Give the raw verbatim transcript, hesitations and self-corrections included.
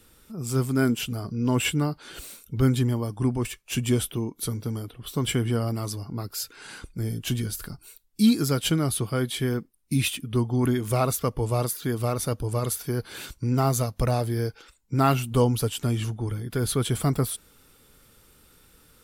zewnętrzna, nośna, będzie miała grubość trzydzieści centymetrów. Stąd się wzięła nazwa Max trzydzieści. I zaczyna, słuchajcie, iść do góry warstwa po warstwie, warstwa po warstwie, na zaprawie nasz dom zaczyna iść w górę. I to jest, słuchajcie, fantastyczne.